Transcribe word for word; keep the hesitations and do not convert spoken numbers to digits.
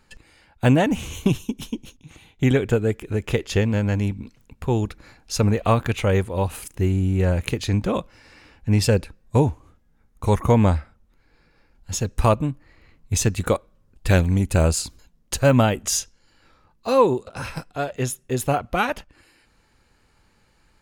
And then he he looked at the the kitchen, and then he pulled some of the architrave off the uh, kitchen door, and he said, "Oh, curcuma." I said, "Pardon?" He said, "You got termitas, termites." Oh, uh, is is that bad?